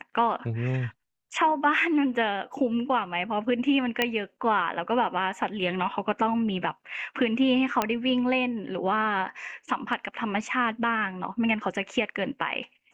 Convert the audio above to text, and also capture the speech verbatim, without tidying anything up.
ก็อืมเช่าบ้านมันจะคุ้มกว่าไหมเพราะพื้นที่มันก็เยอะกว่าแล้วก็แบบว่าสัตว์เลี้ยงเนาะเขาก็ต้องมีแบบพื้นที่ให้เขาได้วิ่งเล่นหรือว่าสัมผัสกับธรรมชาติบ้างเนาะไม่งั้นเขาจะเครียดเกินไป